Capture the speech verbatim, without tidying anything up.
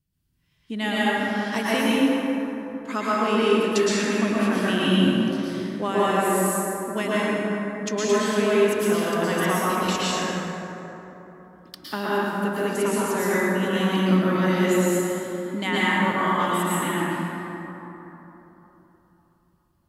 You know, I think probably the turning point for me was when George Floyd was killed, and I saw a picture of the police officer kneeling over his neck or on his neck.